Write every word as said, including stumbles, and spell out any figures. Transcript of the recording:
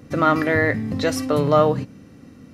Thermometer just below